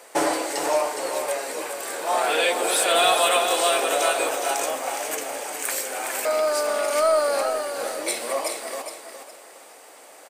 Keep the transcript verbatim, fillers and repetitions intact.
Waalaikumsalam warahmatullahi wabarakatuh.